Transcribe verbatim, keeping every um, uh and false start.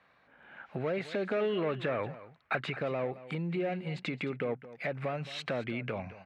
वाइसागल लजआव आथिखालाव Indian institute of advance study दं।